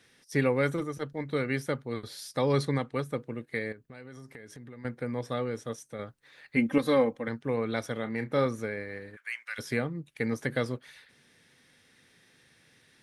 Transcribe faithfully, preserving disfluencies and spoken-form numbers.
Si lo ves desde ese punto de vista, pues todo es una apuesta, porque hay veces que simplemente no sabes hasta, incluso, por ejemplo, las herramientas de, de inversión, que en este caso